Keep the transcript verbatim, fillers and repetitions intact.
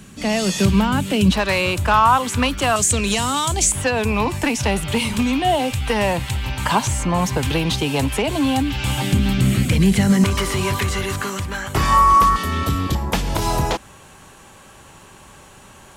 Tu Mārtiņš, arī Kārlis, Miķels un Jānis, nu, trīsreiz brīvi minēt. Kas mums par brīnišķīgiem ciemiņiem?